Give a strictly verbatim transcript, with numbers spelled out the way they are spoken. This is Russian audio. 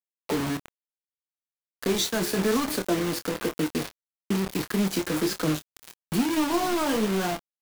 Конечно, соберутся там несколько таких великих критиков и скажут: гениально!